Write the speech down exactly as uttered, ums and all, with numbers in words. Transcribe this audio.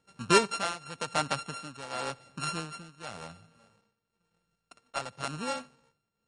dosa, że to fantastycznie działało. Dzisiaj już nie działa. Ale Pan wie,